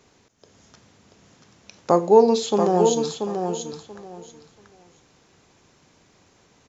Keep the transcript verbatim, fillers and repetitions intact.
по голосу можно